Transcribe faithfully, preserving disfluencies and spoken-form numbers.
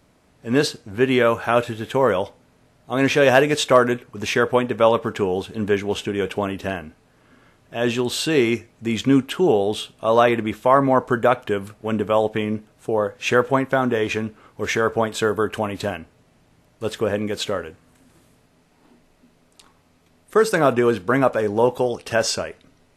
In this video how-to tutorial, I'm going to show you how to get started with the SharePoint Developer Tools in Visual Studio twenty ten. As you'll see, these new tools allow you to be far more productive when developing for SharePoint Foundation or SharePoint Server twenty ten. Let's go ahead and get started. First thing I'll do is bring up a local test site.